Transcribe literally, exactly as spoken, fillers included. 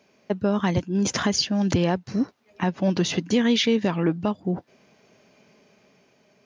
D'abord à l'administration des habous avant de se diriger vers le barreau.